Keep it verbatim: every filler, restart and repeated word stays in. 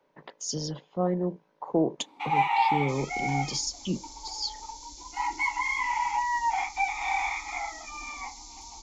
acts as a final court of appeal in disputes.